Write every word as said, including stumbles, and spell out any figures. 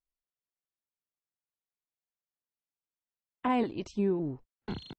I'll eat you.